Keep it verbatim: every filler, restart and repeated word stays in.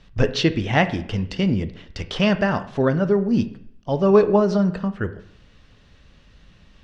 But Chippy Hackey continued to camp out for another week, although it was uncomfortable.